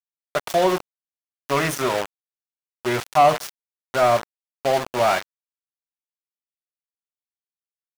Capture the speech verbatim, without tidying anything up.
the cold drizzle will hurt the bond line.